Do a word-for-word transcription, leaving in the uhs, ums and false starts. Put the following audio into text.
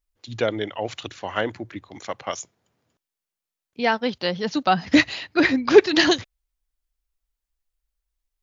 die dann den Auftritt vor Heimpublikum verpassen. Ja, richtig. Ja, super. Gute Nachricht.